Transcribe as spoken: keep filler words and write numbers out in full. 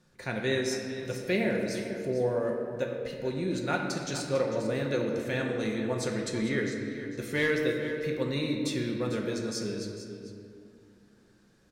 kind of is the fairs for that people use, not to just go to Orlando with the family once every two years. The fairs that people need to run their businesses